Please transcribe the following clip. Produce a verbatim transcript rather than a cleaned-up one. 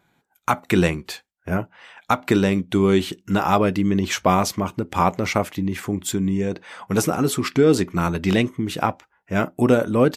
abgelenkt, ja, abgelenkt durch eine Arbeit, die mir nicht Spaß macht, eine Partnerschaft, die nicht funktioniert. Und das sind alles so Störsignale, die lenken mich ab, ja. Oder Leute,